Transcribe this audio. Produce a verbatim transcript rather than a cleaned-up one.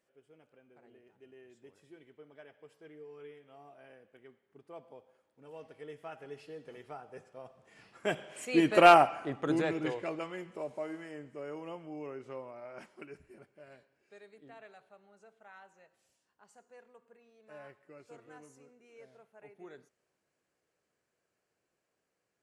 La persona prende delle, delle decisioni che poi magari a posteriori, no? Eh, perché purtroppo una volta che le hai fatte le scelte, le hai fatte. No? Sì, per... tra il progetto... un riscaldamento a pavimento e uno a muro, insomma, eh, voglio dire... Eh. Per evitare la famosa frase, a saperlo prima, ecco, a tornassi saperlo... indietro, eh. farei... Oppure...